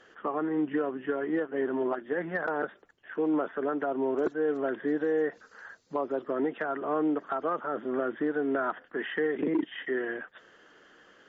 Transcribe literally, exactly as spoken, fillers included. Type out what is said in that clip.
فقط این جابجایی غیر موجهی است، چون مثلا در مورد وزیر بازرگانی که الان قرار هست وزیر نفت بشه هیچ